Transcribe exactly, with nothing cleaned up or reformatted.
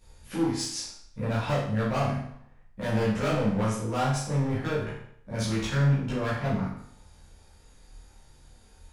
feasts in a hut nearby, and their drumming was the last thing we heard as we turned into our hammock.